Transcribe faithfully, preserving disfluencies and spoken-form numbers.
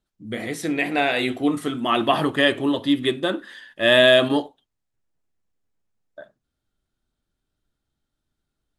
بحيث ان احنا يكون في مع البحر وكده يكون لطيف جدا. آه، م-